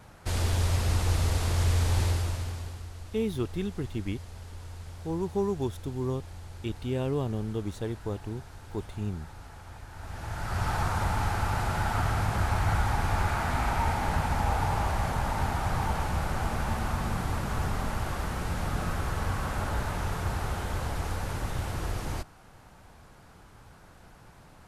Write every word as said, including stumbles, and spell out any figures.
এই জটিল পৃথিৱীত সৰু সৰু বস্তুবোৰত এতিয়া আৰু আনন্দ বিচাৰি পোৱাটো কঠিন।